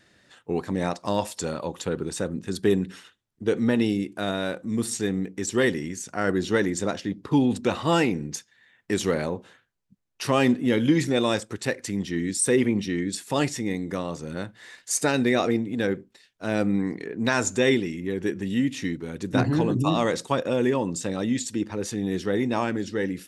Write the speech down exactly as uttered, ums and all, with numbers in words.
or coming out after October the seventh, has been that many uh, Muslim Israelis, Arab Israelis, have actually pulled behind Israel, trying, you know, losing their lives protecting Jews, saving Jews, fighting in Gaza, standing up. I mean, you know, um, Naz Daily, you know, the, the YouTuber, did that mm-hmm, column for mm-hmm. Haaretz quite early on, saying, I used to be Palestinian Israeli, now I'm Israeli